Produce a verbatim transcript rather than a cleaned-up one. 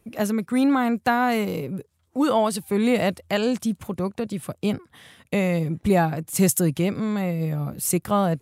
altså med Green Mind, der øh, udover selvfølgelig, at alle de produkter, de får ind, øh, bliver testet igennem øh, og sikret, at